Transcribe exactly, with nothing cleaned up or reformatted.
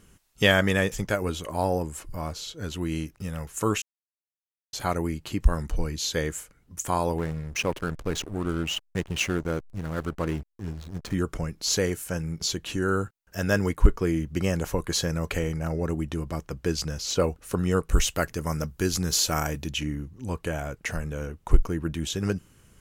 Yeah, I mean, I think that was all of us as we, you know, first, how do we keep our employees safe, following shelter-in-place orders, making sure that, you know, everybody is, to your point, safe and secure. And then we quickly began to focus in, okay, now what do we do about the business? So from your perspective on the business side, did you look at trying to quickly reduce inventory?